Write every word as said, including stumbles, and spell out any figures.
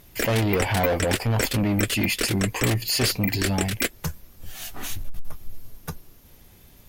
Failure, however, can often be reduced to improved system design.